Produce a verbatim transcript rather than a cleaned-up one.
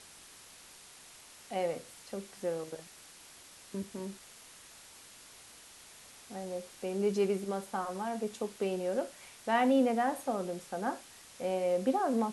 Evet, çok güzel oluyor. Hı hı. Evet, benim de ceviz masam var ve çok beğeniyorum. Verniği neden sordum sana? Eee, biraz